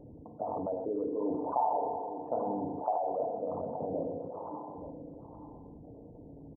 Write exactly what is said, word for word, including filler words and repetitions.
found my favorite little Thai, Chinese Thai restaurant, and